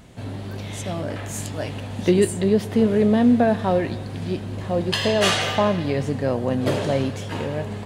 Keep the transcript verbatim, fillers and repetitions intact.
So it's like. Do you do you still remember how you, how you felt five years ago when you played here?